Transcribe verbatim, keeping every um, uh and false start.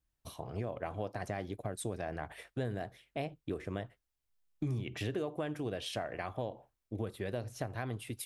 朋友，然后大家一块儿坐在那儿，问问，哎，有什么你值得关注的事儿？然后我觉得向他们去